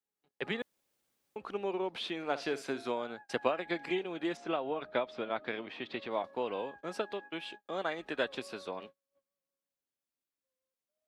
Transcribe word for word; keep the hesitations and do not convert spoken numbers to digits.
E bine, cu numărul opt și în acest sezon. Se pare că Greenwood este la World Cup, să vedem dacă reușește ceva acolo, însă totuși, înainte de acest sezon,